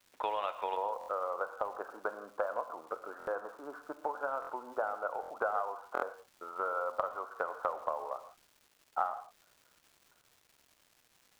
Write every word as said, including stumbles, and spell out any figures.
kolo na kolo ve vztahu ke slíbeným tématům, protože my si ještě pořád povídáme o událostech z brazilského São Paula. A